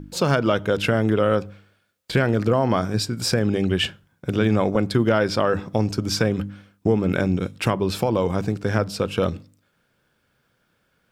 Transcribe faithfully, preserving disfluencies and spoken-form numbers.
Also had like a triangular triangle drama. Is it the same in English? You know, when two guys are onto the same woman and uh, troubles follow. I think they had such a